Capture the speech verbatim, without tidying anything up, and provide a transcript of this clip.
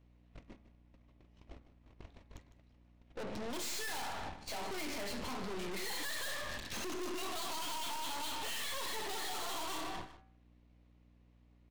不是，小慧才是胖头鱼。